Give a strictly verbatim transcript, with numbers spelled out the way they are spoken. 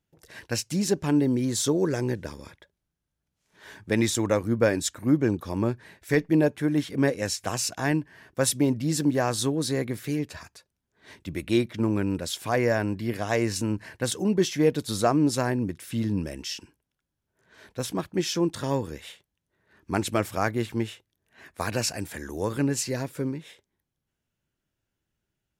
dass diese Pandemie so lange dauert. Wenn ich so darüber ins Grübeln komme, fällt mir natürlich immer erst das ein, was mir in diesem Jahr so sehr gefehlt hat. Die Begegnungen, das Feiern, die Reisen, das unbeschwerte Zusammensein mit vielen Menschen. Das macht mich schon traurig. Manchmal frage ich mich, war das ein verlorenes Jahr für mich?